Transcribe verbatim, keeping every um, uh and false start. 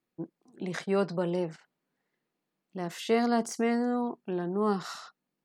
לחיות בלב. לאפשר לעצמנו לנוח